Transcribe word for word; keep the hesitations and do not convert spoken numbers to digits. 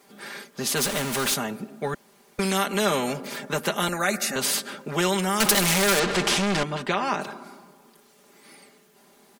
He says in verse nine, or do not know that the unrighteous will not inherit the kingdom of God.